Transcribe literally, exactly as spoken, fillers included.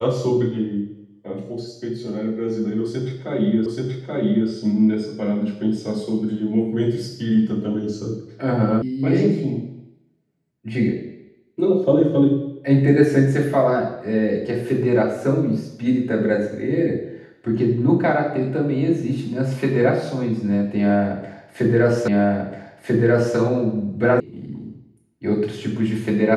sobre a Força Expedicionária Brasileira, eu sempre caía, eu sempre caía, assim, nessa parada de pensar sobre o movimento espírita também, sabe? Aham. E Mas, enfim. Diga. Não, falei, falei. É interessante você falar é, que é Federação Espírita Brasileira, porque no Karatê também existem as federações, né? Tem a Federação, a Federação Brasileira e outros tipos de federação.